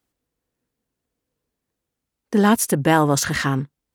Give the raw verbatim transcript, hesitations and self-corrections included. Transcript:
De laatste bijl was gegaan.